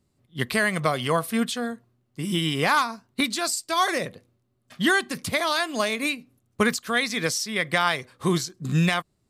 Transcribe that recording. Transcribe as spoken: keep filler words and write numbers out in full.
You're caring about your future? Yeah, he just started. You're at the tail end, lady. But it's crazy to see a guy who's never